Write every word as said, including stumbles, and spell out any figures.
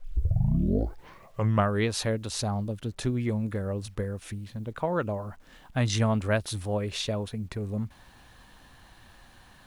And Marius heard the sound of the two young girls' bare feet in the corridor, and Jondrette's voice shouting to them.